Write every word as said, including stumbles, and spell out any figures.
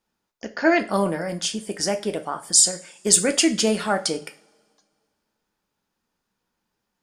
The current owner and chief executive officer is Richard J. Hartig.